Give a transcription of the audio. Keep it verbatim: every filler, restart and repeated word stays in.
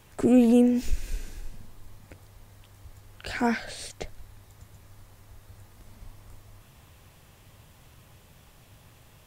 green cast.